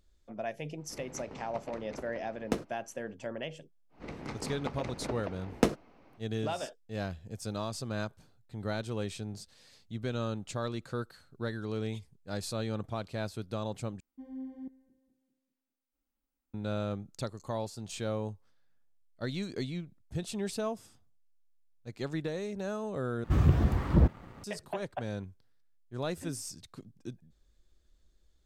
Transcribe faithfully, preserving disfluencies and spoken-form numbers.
But I think in states like California, it's very evident that that's their determination. Let's get into Public Square, man. It is. Love it. Yeah, it's an awesome app. Congratulations. You've been on Charlie Kirk regularly. I saw you on a podcast with Donald Trump and um, Tucker Carlson's show. Are you are you pinching yourself like every day now, or this is quick, man? Your life is